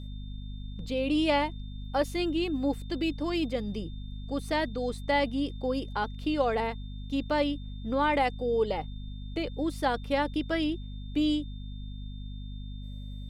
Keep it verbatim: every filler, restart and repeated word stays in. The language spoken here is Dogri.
जेह्ड़ी ऐ असेंगी मुफ्त बी थ्होई जंदी कुसै दोस्तै गी कोई आक्खी औड़ै कि भई नुआढ़े कोल ऐ ते उस आखेआ कि भई भी